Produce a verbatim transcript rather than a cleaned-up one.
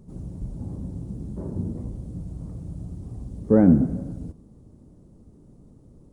Friends,